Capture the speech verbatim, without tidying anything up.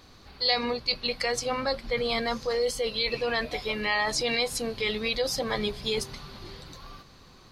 La multiplicación bacteriana puede seguir durante generaciones sin que el virus se manifieste.